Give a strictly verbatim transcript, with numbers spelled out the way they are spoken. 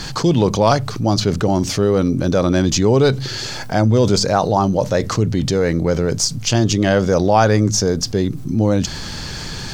could look like once we've gone through and, and done an energy audit, and we'll just outline what they could be doing, whether it's changing over their lighting to, to be more energy